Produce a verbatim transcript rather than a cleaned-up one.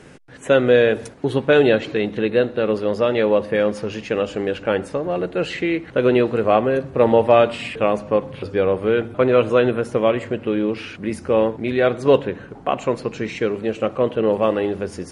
Chcemy uzupełniać te inteligentne rozwiązania ułatwiające życie naszym mieszkańcom, ale też i tego nie ukrywamy, promować transport zbiorowy, ponieważ zainwestowaliśmy tu już blisko miliard złotych, patrząc oczywiście również na kontynuowane inwestycje.